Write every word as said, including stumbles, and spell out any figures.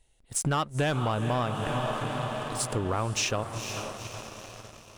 It's not them, my mind. It's the round shot.